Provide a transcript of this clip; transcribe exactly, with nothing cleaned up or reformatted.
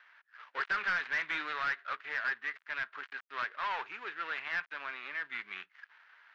Or sometimes maybe we're like, okay, our dick's going to push us to like, oh, he was really handsome when he interviewed me.